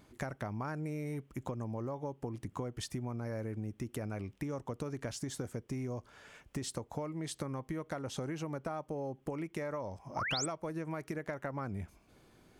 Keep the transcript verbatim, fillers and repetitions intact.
Καρκαμάνη, οικονομολόγο, πολιτικό επιστήμονα, ερευνητή και αναλυτή, ορκωτό δικαστή στο εφετείο της Στοκχόλμης, τον οποίο καλωσορίζω μετά από πολύ καιρό. Καλό απόγευμα, κύριε Καρκαμάνη.